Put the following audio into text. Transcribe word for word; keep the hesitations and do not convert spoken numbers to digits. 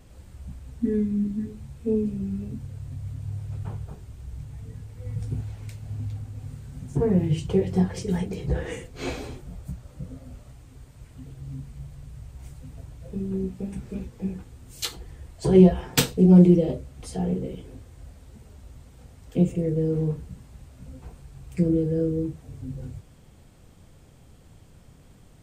Mm-hmm. Sorry, I just do it actually like it though. So yeah, we're gonna do that Saturday. If you're available. You'll be available.